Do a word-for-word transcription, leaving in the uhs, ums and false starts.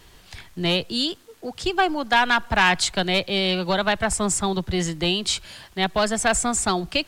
Né? E o que vai mudar na prática, né? É, agora vai para a sanção do presidente, né? Após essa sanção, o que